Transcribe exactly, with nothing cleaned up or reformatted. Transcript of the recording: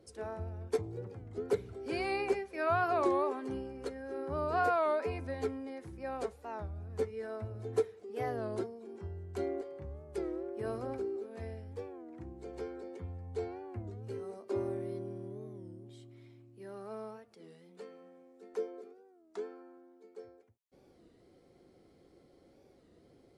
If you're near or even if you're far, you're yellow, you're red, you're orange, you're dead.